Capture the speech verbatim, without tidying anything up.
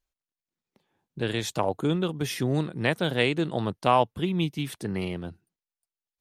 Der is taalkundich besjoen net in reden om in taal primityf te neamen.